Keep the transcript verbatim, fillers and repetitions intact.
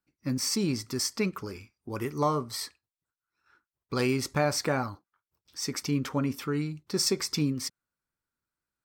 and sees distinctly what it loves. Blaise Pascal, sixteen twenty-three to sixteen